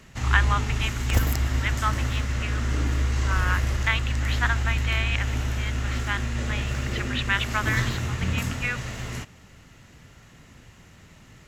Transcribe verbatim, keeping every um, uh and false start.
I love the GameCube, lived on the GameCube. Uh, ninety percent of my day as a kid was spent playing Super Smash Brothers on the GameCube.